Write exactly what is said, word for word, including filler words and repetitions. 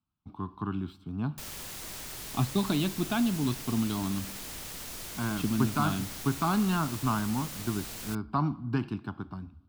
королівстві, ні? А слухай, як питання було сформульовано? Чи ми не знаємо? Питання знаємо. Дивись, там декілька питань.